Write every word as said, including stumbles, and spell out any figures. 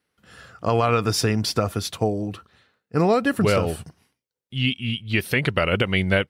a lot of the same stuff is told and a lot of different well, stuff. You, you think about it. I mean, that